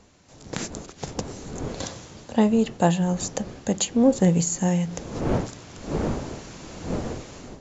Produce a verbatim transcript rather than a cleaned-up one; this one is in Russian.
проверь пожалуйста почему зависает